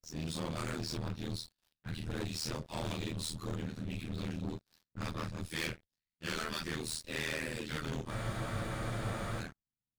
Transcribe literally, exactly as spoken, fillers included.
Senhor, só para São Mateus, aqui para a edição, Paula Lemos Sucânia também, que nos ajudou na quarta-feira. E agora, Mateus, é, já não para.